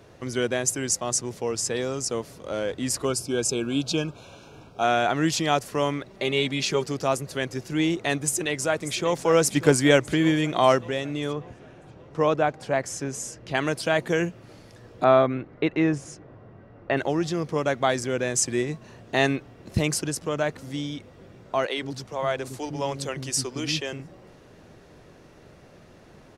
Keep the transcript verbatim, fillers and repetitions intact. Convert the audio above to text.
I'm Zura Danster, responsible for sales of uh, East Coast U S A region. Uh, I'm reaching out from N A B Show two thousand twenty-three, and this is an exciting show for us because we are previewing our brand new product, Traxxas Camera Tracker. Um, it is an original product by Zero Density, and thanks to this product we are able to provide a full-blown turnkey solution